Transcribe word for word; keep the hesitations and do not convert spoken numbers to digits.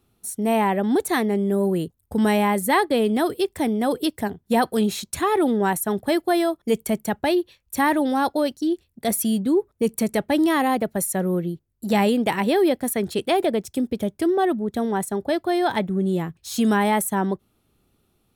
na yaren mutanen Norway kuma ya zagaye nau'ikan nau'ikan ya ƙunshi tarin wasan kwaikwayo, littattafai, tarin waƙoƙi, ƙasidu, littattafan yara da fassarori. Yayin da a yau ya kasance ɗaya daga cikin fitattun marubutan wasan kwaikwayo a duniya, shi ma ya samu